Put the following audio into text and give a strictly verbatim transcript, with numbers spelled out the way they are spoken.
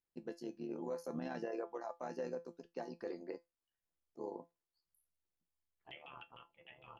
नहीं बचेगी, वह समय आ जाएगा, बुढ़ापा आ जाएगा तो फिर क्या ही करेंगे। तो सही बात आपकी, सही बात।